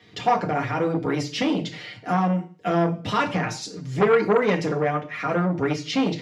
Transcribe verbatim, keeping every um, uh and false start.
talk about how to embrace change. Um, uh, podcasts very oriented around how to embrace change.